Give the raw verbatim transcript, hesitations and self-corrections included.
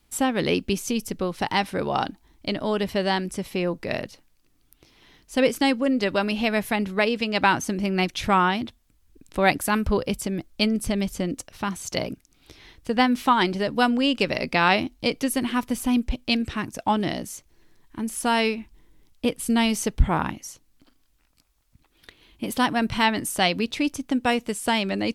necessarily be suitable for everyone in order for them to feel good. So it's no wonder when we hear a friend raving about something they've tried, for example, intermittent fasting, to then find that when we give it a go, it doesn't have the same p- impact on us. And so it's no surprise. It's like when parents say, we treated them both the same and they